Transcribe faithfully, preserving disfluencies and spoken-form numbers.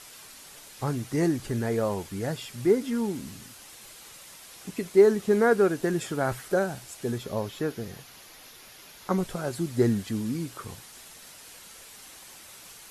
آن دل که نیابیش بجوی. او که دل که نداره، دلش رفته است، دلش عاشقه، اما تو از او دلجویی کن.